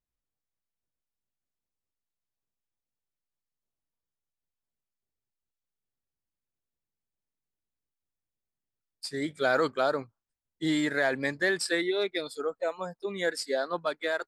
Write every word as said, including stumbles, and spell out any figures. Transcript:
Sí, claro, claro. Y realmente el sello de que nosotros quedamos en esta universidad nos va a quedar